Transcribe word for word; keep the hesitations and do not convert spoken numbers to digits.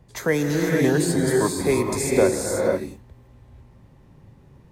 Trainee nurses were paid to study.